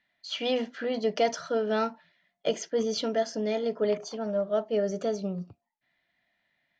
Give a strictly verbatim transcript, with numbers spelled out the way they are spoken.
Suivent plus de quatre-vingts expositions personnelles et collectives en Europe et aux États-Unis.